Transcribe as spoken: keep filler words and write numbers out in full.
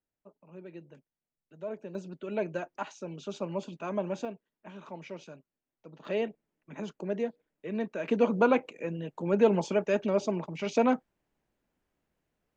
رهيبه جدا، لدرجه الناس بتقول لك ده احسن مسلسل مصري اتعمل مثلا اخر خمستاشر سنه. انت متخيل؟ من حيث الكوميديا، لان انت اكيد واخد بالك ان الكوميديا المصريه بتاعتنا مثلا من خمستاشر سنه